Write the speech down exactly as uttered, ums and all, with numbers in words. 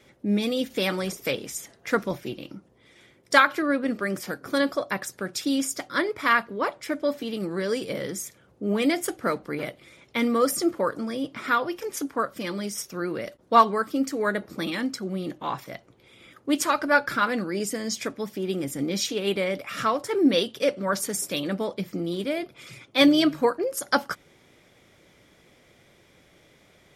many families face, triple feeding. Doctor Rubin brings her clinical expertise to unpack what triple feeding really is, when it's appropriate, and most importantly, how we can support families through it while working toward a plan to wean off it. We talk about common reasons triple feeding is initiated, how to make it more sustainable if needed, and the importance of